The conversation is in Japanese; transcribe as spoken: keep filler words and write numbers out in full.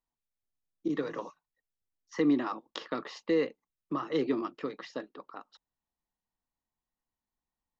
いろいろセミナーを企画して、まあ、営業マン教育したりとか、